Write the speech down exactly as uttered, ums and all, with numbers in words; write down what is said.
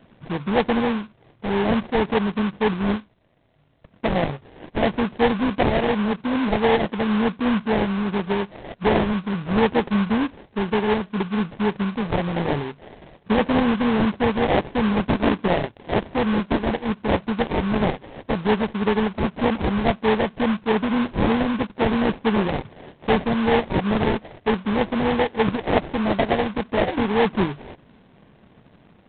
तो B S N L ল্যান্ডস্কেপে নতুন four G tower, তারপর ফোর জি টাওয়ারে নতুনভাবে একটা নতুন প্ল্যান নিয়ে এসেছে, যেটা কিন্তু জিওকে কিন্তু বলতে গেলে পুরোপুরি জিও কিন্তু বানানো গেল। বি এস এন এল নতুন ল্যান্ডস্কেপে একশো নয় টাকার প্ল্যান, একশো নয় টাকার এই প্ল্যানটিতে আপনারা যে যে সুবিধাগুলো পাচ্ছেন, আপনারা পেয়ে যাচ্ছেন প্রতিদিন আনলিমিটেড কলিংয়ের সুবিধা। সেই সঙ্গে আপনারা এই বি এস এন এল এই যে একশো নয় টাকার যে প্ল্যানটি রয়েছে,